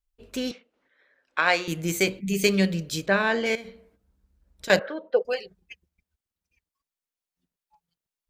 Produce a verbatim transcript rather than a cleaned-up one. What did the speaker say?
Hai dise- disegno digitale, cioè tutto quello.